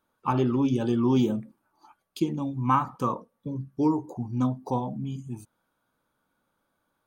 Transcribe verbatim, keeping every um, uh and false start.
Aleluia, aleluia. Que não mata um porco, não come.